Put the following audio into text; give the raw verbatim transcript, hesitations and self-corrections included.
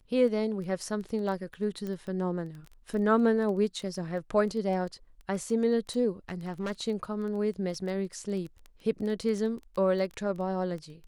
Here then we have something like a clue to the phenomena. Phenomena which, as I have pointed out, are similar to and have much in common with mesmeric sleep, hypnotism, or electrobiology.